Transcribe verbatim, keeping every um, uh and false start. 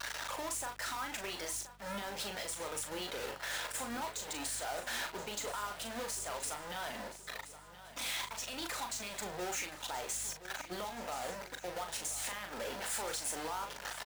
Of course, our kind readers know him as well as we do, for not to do so would be to argue yourselves unknown. At any continental watering place, Longbow, or one of his family, for it is a large